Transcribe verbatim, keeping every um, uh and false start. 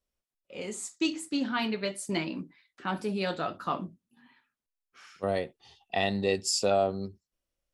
it speaks behind of its name, how to heal dot com. Right. And it's, um,